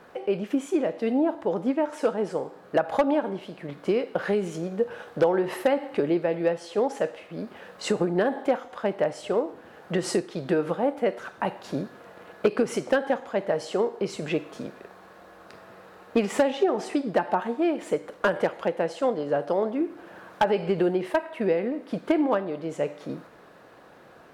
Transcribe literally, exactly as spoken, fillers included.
est difficile à tenir pour diverses raisons. La première difficulté réside dans le fait que l'évaluation s'appuie sur une interprétation de ce qui devrait être acquis et que cette interprétation est subjective. Il s'agit ensuite d'apparier cette interprétation des attendus avec des données factuelles qui témoignent des acquis.